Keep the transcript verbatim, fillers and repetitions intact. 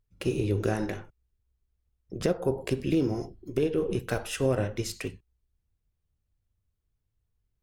ki i Uganda. Jacob Kiplimo bedo i Kapchorwa District.